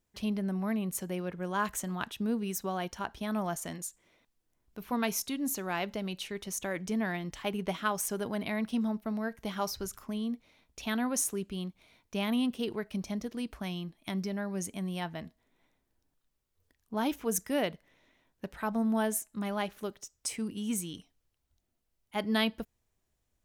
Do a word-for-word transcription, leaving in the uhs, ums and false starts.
entertained in the morning so they would relax and watch movies while I taught piano lessons. Before my students arrived, I made sure to start dinner and tidied the house so that when Aaron came home from work, the house was clean, Tanner was sleeping, Danny and Kate were contentedly playing, and dinner was in the oven. Life was good. The problem was my life looked too easy. At night